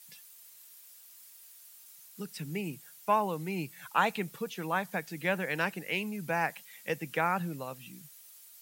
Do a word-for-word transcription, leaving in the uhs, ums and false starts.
Look to me. Follow me. I can put your life back together, and I can aim you back at the God who loves you.